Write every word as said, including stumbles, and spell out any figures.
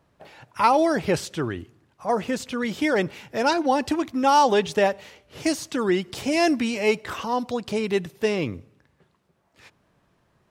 our history, our history here. And, and I want to acknowledge that history can be a complicated thing.